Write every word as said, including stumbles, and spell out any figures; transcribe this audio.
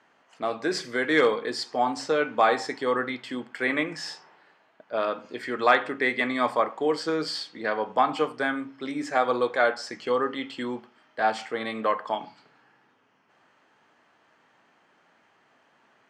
Now this video is sponsored by Security Tube Trainings. Uh, if you'd like to take any of our courses, we have a bunch of them. Please have a look at security tube dash training dot com.